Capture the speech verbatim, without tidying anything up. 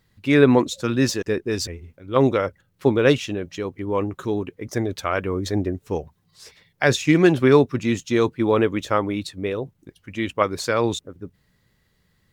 Gila monster lizard, there's a, a longer formulation of G L P one called exenatide or exendin four. As humans, we all produce G L P one every time we eat a meal. It's produced by the cells of the